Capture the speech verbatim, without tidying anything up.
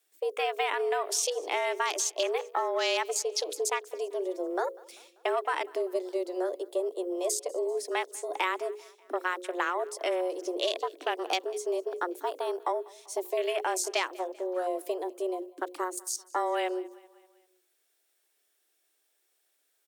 Det er ved at nå sin øh, vejs ende, og øh, jeg vil sige tusind tak, fordi du lyttede med. Jeg håber, at du vil lytte med igen i næste uge, som altid er det på Radio Loud øh, i din æter klokken atten til nitten om fredagen, og selvfølgelig også der, hvor du øh, finder dine podcasts. Og øh,